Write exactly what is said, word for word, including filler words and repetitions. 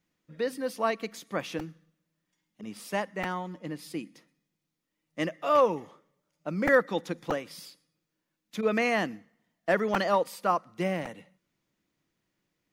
businesslike expression, and he sat down in a seat. And oh, a miracle took place. To a man, everyone else stopped dead.